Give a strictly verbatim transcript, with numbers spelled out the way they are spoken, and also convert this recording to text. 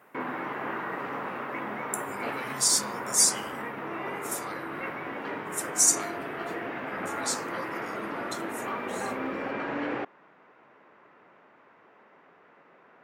Nobody saw the scene of fire, fell silent, impressed by the element of force.